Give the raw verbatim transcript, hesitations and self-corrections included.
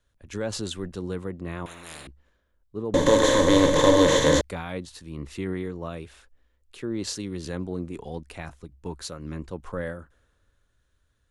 Addresses were delivered now and then. Little books were being published as guides to the inferior life, curiously resembling the old Catholic books on mental prayer.